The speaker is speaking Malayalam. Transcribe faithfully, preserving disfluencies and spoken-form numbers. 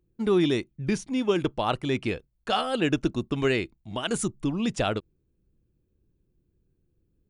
ഓർലാൻഡോയിലെ ഡിസ്നി വേൾഡ് പാർക്കിലേക്ക് കാലെടുത്ത് കുത്തുമ്പഴേ മനസ്സ് തുള്ളിച്ചാടും.